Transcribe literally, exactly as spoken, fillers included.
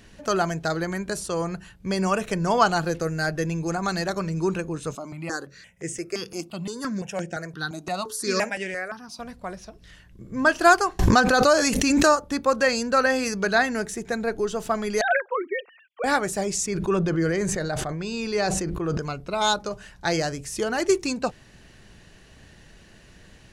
Lamentablemente son menores que no van a retornar de ninguna manera con ningún recurso familiar. Así que estos niños, muchos están en planes de adopción. ¿Y la mayoría de las razones cuáles son? Maltrato, maltrato de distintos tipos de índoles, y, ¿verdad? Y no existen recursos familiares. Pues a veces hay círculos de violencia en la familia, círculos de maltrato, hay adicción, hay distintos